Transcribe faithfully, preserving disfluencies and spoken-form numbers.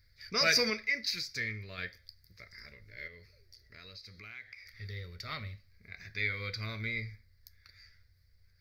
Not but, someone interesting like, I don't know, Aleister Black. Hideo Itami. Yeah, Hideo Itami.